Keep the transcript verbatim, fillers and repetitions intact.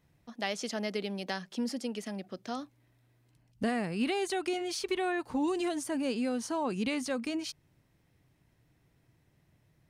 날씨 전해드립니다. 김수진 기상 리포터. 네, 이례적인 십일월 고온 현상에 이어서 이례적인